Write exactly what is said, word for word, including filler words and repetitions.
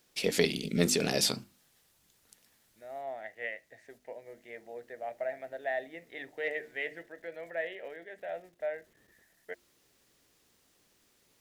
jefe y menciona eso. No, es que supongo que vos te vas para demandarle a alguien y el juez ve su propio nombre ahí, obvio que se va a asustar.